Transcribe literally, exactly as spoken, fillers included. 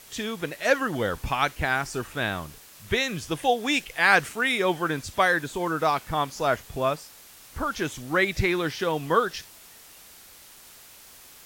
YouTube, and everywhere podcasts are found. Binge the full week ad-free over at inspireddisorder.com slash plus. Purchase Ray Taylor Show merch